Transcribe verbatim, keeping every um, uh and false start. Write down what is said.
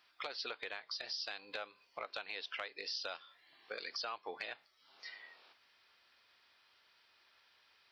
closer look at Access, and um, what I've done here is create this uh, little example here.